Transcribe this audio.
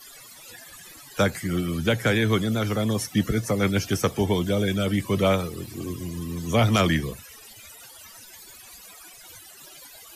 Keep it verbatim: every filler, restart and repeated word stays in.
tak vďaka jeho nenažranosti predsa len ešte sa pohol ďalej na východ a zahnali ho.